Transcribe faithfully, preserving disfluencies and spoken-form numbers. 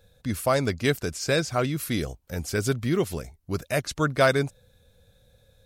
You find the gift that says how you feel and says it beautifully with expert guidance.